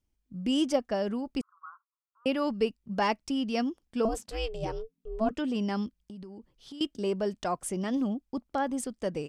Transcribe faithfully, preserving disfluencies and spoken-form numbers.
ಬೀಜಕ ರೂಪಿಸುವ aerobic bacterium ಕ್ಲೋಸ್ಟ್ರಿಡಿಯಂ botulinum ಇದು ಹೀಟ್ ಲೇಬಲ್ ಟಾಕ್ಸಿನ್ ಅನ್ನು ಉತ್ಪಾದಿಸುತ್ತದೆ.